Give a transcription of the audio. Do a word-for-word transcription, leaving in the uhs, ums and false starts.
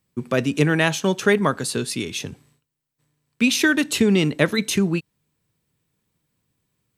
by the International Trademark Association. Be sure to tune in every two weeks